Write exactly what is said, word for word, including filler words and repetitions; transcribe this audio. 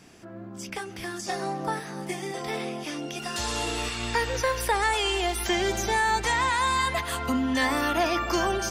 지금 표정과 오늘의 향기도 한참 사이에 스쳐간 봄날의 꿈